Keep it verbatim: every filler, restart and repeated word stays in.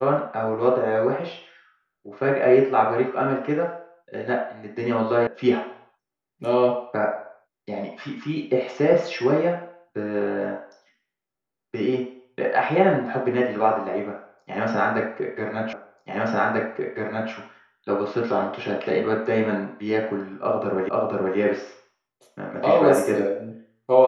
او الوضع وحش، وفجأة يطلع بريق امل كده. آه، لا، ان الدنيا والله فيها. اه. ف يعني في في احساس شويه ب- بايه، احيانا حب النادي لبعض اللعيبه. يعني مثلا عندك جرناتشو يعني مثلا عندك جرناتشو لو بصيت له على الماتش هتلاقي الواد دايما بياكل الاخضر والاخضر واليابس. ما ما فيش اه بعد بس كده. هو